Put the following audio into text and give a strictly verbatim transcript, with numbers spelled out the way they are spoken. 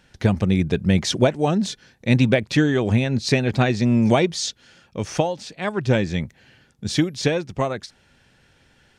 company that makes wet ones, antibacterial hand sanitizing wipes, of false advertising. The suit says the products